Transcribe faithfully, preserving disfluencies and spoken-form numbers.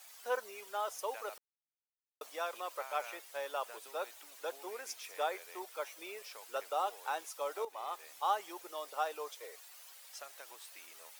નીવના સૌપ્રથમ અગિયારમાં પ્રકાશિત થયેલા પુસ્તક the tourist guide two Kashmir, Ladakh and સ્કર્ડોમાં આ યુગ નોંધાયેલો છે.